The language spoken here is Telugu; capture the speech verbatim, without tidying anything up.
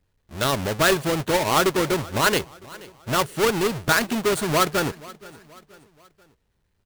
నా మొబైల్ ఫోన్ తో ఆడుకోవడం మానే. నా ఫోన్ ని బ్యాంకింగ్ కోసం వాడతాను.